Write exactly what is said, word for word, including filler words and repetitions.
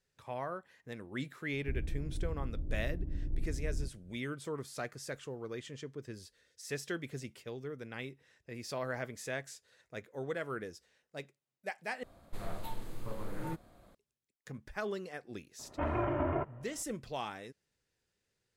car and then recreated a tombstone on the bed because he has this weird sort of psychosexual relationship with his sister because he killed her the night that he saw her having sex, like, or whatever it is. Like that, that compelling at least. This implies